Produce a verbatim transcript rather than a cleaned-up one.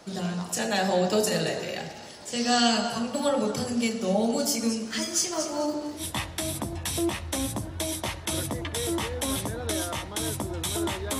真係好，多謝你哋啊！ 제가 광동어를 못하는 게 너무 지금 한심하고